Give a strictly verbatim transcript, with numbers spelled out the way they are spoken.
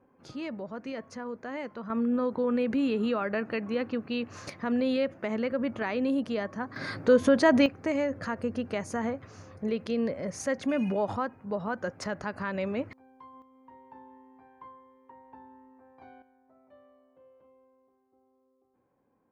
देखिए बहुत ही अच्छा होता है। तो हम लोगों ने भी यही ऑर्डर कर दिया क्योंकि हमने ये पहले कभी ट्राई नहीं किया था, तो सोचा देखते हैं खा के कि कैसा है। लेकिन सच में बहुत बहुत अच्छा था खाने में।